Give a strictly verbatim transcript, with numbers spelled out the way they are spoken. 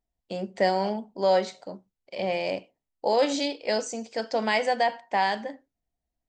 Então, lógico, é, hoje eu sinto que eu tô mais adaptada,